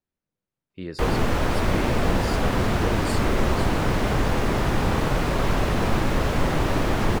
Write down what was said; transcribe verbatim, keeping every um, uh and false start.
He is also participating in several world series.